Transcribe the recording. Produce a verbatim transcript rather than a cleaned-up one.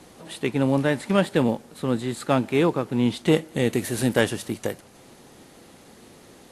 指摘の問題につきましても、その事実関係を確認して、適切に対処していきたいと